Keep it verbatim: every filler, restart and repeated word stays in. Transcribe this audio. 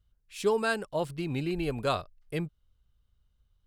Showman of the మిలీనియంగా M.